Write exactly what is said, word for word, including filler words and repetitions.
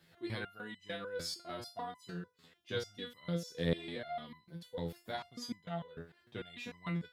we had a very generous uh, sponsor just give us a, um, a twelve thousand dollars donation, one of the